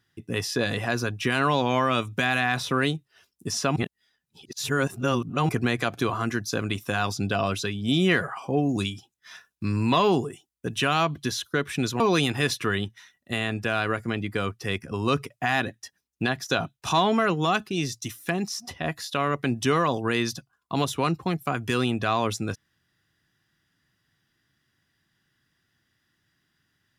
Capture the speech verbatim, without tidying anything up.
they say, has a general aura of badassery, is someone sure though could make up to one hundred seventy thousand dollars a year. Holy moly. The job description is only in history, and uh, I recommend you go take a look at it. Next up, Palmer Luckey's defense tech startup Endural raised almost one point five billion dollars in the